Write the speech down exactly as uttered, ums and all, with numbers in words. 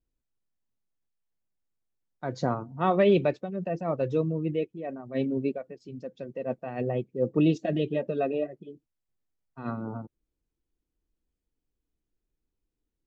अच्छा। हाँ वही बचपन में तो ऐसा होता है, जो मूवी देख लिया ना वही मूवी का फिर सीन सब चलते रहता है। लाइक पुलिस का देख लिया तो लगेगा कि हाँ।